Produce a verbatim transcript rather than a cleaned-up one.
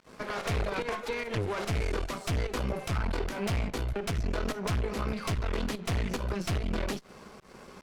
Igual lo pasé como fan que gané, representando el barrio, mami, J veintitrés, lo pensé y me avisé.